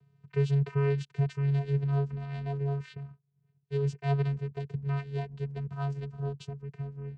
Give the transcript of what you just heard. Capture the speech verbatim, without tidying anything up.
This encouraged Katrina Ivanovna and Alyosha. It was evident that they could not yet give them positive hopes of recovery.